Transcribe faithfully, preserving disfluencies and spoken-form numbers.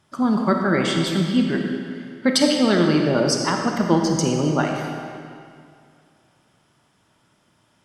Incorporations from Hebrew, particularly those applicable to daily life.